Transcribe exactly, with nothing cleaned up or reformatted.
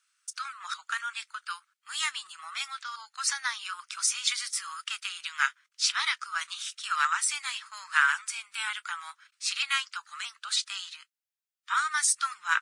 ストーンも他の猫とむやみに揉め事を起こさないよう去勢手術を受けているが、しばらくはにひきを合わせない方が安全であるかもしれないとコメントしている。パーマストーンは